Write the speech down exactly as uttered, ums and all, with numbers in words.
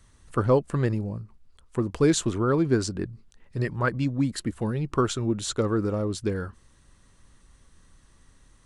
for help from anyone, for the place was rarely visited, and it might be weeks before any person would discover that I was there.